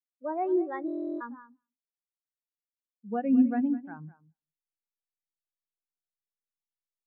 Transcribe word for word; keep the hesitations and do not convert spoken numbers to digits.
What are you running from? What are you running from?